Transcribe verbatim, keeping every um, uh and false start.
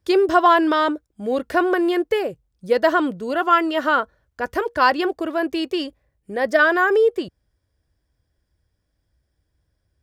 किं भवान् मां मूर्खं मन्यन्ते यदहं दूरवाण्यः कथं कार्यं कुर्वन्तीति न जानामीति?